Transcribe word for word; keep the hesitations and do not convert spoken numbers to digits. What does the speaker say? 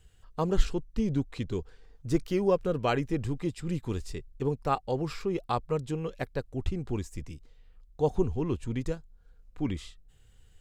আমরা সত্যিই দুঃখিত যে কেউ আপনার বাড়িতে ঢুকে চুরি করেছে এবং তা অবশ্যই আপনার জন্য একটা কঠিন পরিস্থিতি। কখন হল চুরিটা? পুলিশ